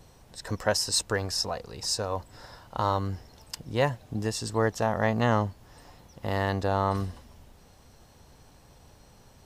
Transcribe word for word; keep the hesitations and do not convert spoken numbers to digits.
compress the spring slightly. So um, yeah, this is where it's at right now. And um,